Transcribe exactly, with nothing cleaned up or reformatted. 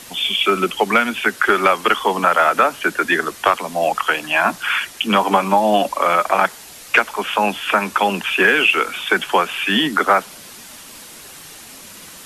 Le problème, c'est que la Verkhovna Rada, c'est-à-dire le Parlement ukrainien, qui normalement euh, a quatre cent cinquante sièges, cette fois-ci, grâce